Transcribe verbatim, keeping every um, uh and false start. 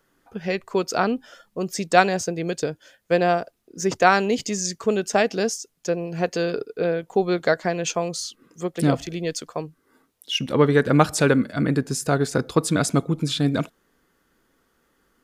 hält kurz an und zieht dann erst in die Mitte. Wenn er sich da nicht diese Sekunde Zeit lässt, dann hätte äh, Kobel gar keine Chance, wirklich ja. auf die Linie zu kommen. Stimmt, aber wie gesagt, er macht es halt am, am Ende des Tages halt trotzdem erstmal gut und sich da hinten ab.